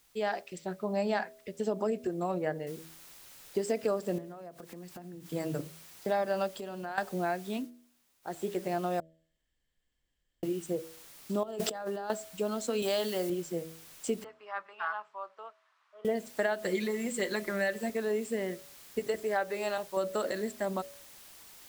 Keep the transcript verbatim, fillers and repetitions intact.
Ya que estás con ella, este sos vos y tu novia, le digo. Yo sé que vos tenés novia, ¿por qué me estás mintiendo? Yo la verdad no quiero nada con alguien así que tenga novia. Le dice, no, ¿de qué hablas? Yo no soy él, le dice. Si te fijas bien en la foto, él es, espérate, y le dice, lo que me da risa es que le dice, si te fijas bien en la foto, él está más